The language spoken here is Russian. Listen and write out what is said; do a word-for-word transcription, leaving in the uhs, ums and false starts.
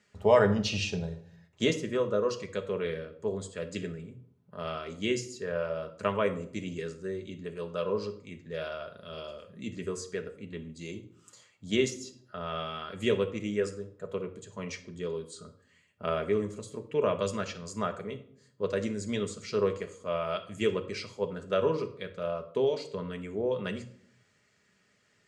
тротуары нечищенные. Есть велодорожки, которые полностью отделены. Есть трамвайные переезды и для велодорожек, и для, и для велосипедов, и для людей. Есть велопереезды, которые потихонечку делаются. Велоинфраструктура обозначена знаками. Вот один из минусов широких велопешеходных дорожек – это то, что на, него, на них